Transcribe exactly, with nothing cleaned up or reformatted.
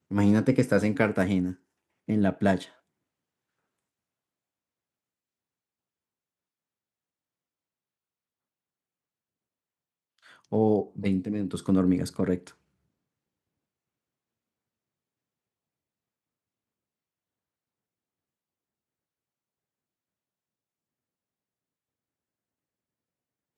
Imagínate que estás en Cartagena, en la playa. O veinte minutos con hormigas, correcto.